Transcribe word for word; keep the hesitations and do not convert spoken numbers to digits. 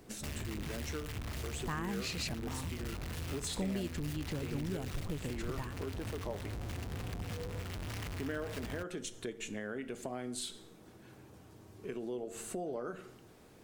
答案是什么？功利主义者永远不会给出答案。The American Heritage Dictionary defines it a little fuller.